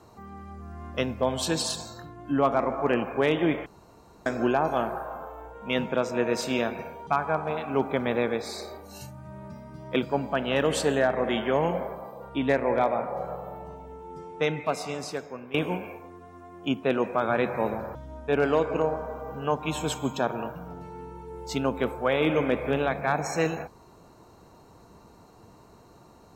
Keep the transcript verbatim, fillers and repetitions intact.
Entonces lo agarró por el cuello y lo estrangulaba, mientras le decía: «Págame lo que me debes». El compañero se le arrodilló y le rogaba: «Ten paciencia conmigo y te lo pagaré todo». Pero el otro no quiso escucharlo, sino que fue y lo metió en la cárcel